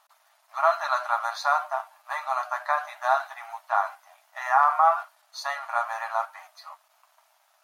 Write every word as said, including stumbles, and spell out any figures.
Durante la traversata vengono attaccati da altri mutanti e Amal sembra avere la peggio.